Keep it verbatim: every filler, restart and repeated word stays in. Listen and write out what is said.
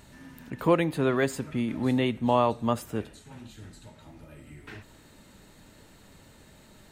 According to the recipe, we need mild mustard.